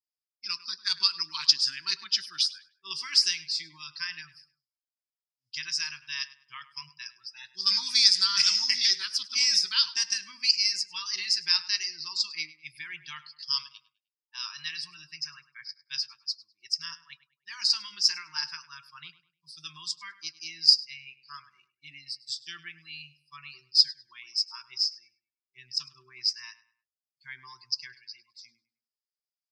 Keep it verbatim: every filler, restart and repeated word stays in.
you know, click that button to watch it tonight. Mike, what's your first thing? Well, the first thing to uh, kind of get us out of that dark funk that was that. Well, the movie is not. The movie. That's what the movie is about. That the movie is. Well, it is about that. It is also a, a very dark comedy, uh, and that is one of the things I like best, best about this movie. It's not like there are some moments that are laugh out loud funny, but for the most part, it is a comedy. It is disturbingly funny in certain ways. Obviously, in some of the ways that Carey Mulligan's character is able to